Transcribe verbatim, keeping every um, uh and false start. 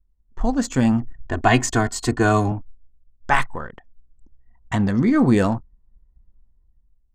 pull the string, the bike starts to go backward. And the rear wheel